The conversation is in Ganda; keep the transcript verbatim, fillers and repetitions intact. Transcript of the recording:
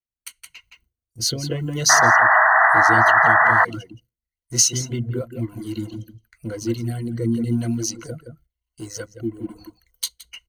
Ensonda nnya ssatu ez'ekipaapaali zisimbiddwa mu lunyiriri nga zirinaaniganye ne nnamuziga eza bbululu.